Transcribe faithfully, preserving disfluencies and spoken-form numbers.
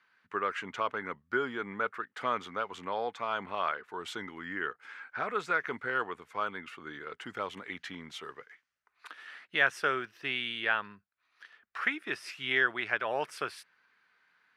production topping a billion metric tons, and that was an all-time high for a single year. How does that compare with the findings for the uh, two thousand eighteen survey? Yeah, so the um, previous year we had also